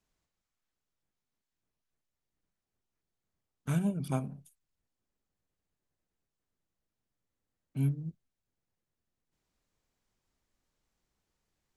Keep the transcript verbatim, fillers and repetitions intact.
อ่าครับอืม